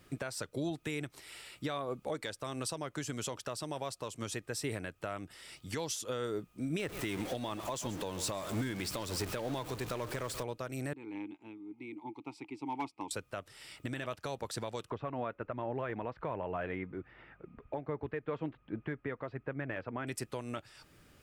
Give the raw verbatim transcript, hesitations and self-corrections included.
tässä kuultiin. Ja oikeastaan sama kysymys, onko tämä sama vastaus myös sitten siihen, että jos ö, miettii oman asuntonsa myymistä, on se sitten oma kotitalo, kerrostalo tai niin edelleen, niin onko tässäkin sama vastaus, että ne menevät kaupaksi, vai voitko sanoa, että tämä on laajemmalla skaalalla, eli onko joku tietty asuntotyyppi, joka sitten menee? Sä mainitsit on